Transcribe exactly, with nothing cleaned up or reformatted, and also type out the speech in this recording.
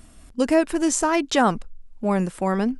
"Look out for the side jump," warned the foreman.